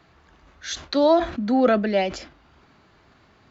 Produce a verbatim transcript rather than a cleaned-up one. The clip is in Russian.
что дура блять